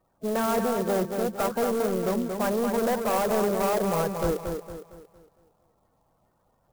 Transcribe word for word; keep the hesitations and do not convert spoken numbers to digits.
இன்னாது இவைக்கு பகை உண்டும் பண்புல பாடறிவார் மாட்டு.